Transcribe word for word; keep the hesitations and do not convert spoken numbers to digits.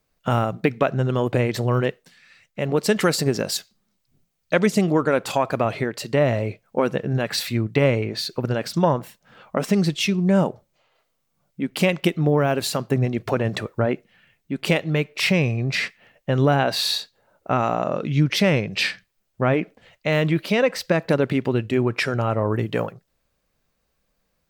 uh, big button in the middle of the page, learn it. And what's interesting is this. Everything we're going to talk about here today or the next few days, over the next month, are things that you know. You can't get more out of something than you put into it, right? You can't make change unless uh, you change, right? And you can't expect other people to do what you're not already doing.